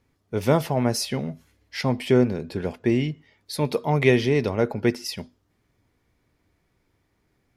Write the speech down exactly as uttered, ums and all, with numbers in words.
Vingt formations, championnes de leur pays, sont engagées dans la compétition.